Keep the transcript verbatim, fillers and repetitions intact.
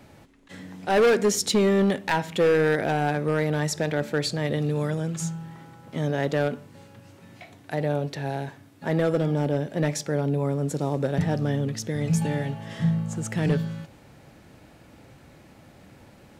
I wrote this tune after uh, Rory and I spent our first night in New Orleans, and I don't, I don't, uh, I know that I'm not a, an expert on New Orleans at all, but I had my own experience there, and this is kind of